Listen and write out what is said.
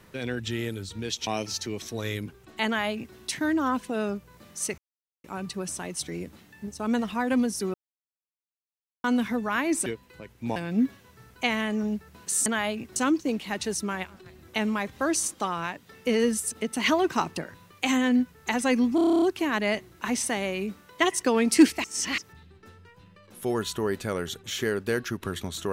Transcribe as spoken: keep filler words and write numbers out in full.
energy and his mischiefs to a flame. And I turn off of sixth onto a side street. And so I'm in the heart of Missoula. On the horizon, like and and I something catches my eye, and my first thought is it's a helicopter. And as I look at it, I say, that's going too fast. Four storytellers shared their true personal story.